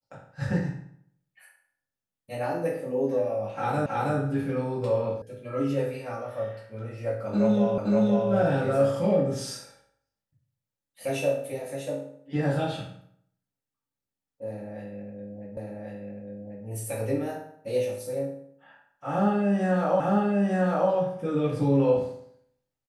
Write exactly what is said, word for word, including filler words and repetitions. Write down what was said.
يعني عندك في الأوضة حاجات أنا عندي في الأوضة اه. تكنولوجيا فيها علاقة بتكنولوجيا، كهرباء مم، كهرباء لا لا أجهزة، خالص. خشب فيها خشب. فيها خشب. آه، بنستخدمها هي شخصيا. اه يا اه آه يا اه تقدر تقول اه.